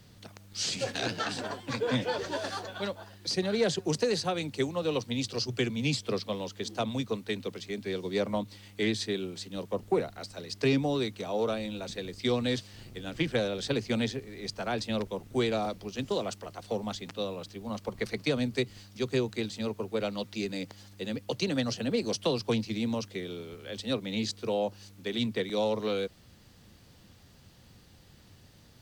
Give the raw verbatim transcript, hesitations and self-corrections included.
Sí. Bueno, señorías, ustedes saben que uno de los ministros, superministros con los que está muy contento el presidente del gobierno es el señor Corcuera, hasta el extremo de que ahora en las elecciones, en la víspera de las elecciones, estará el señor Corcuera pues en todas las plataformas y en todas las tribunas, porque efectivamente yo creo que el señor Corcuera no tiene, o tiene menos enemigos. Todos coincidimos que el, el señor ministro del Interior...